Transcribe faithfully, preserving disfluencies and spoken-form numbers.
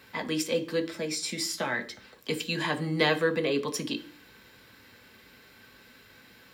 at least a good place to start if you have never been able to get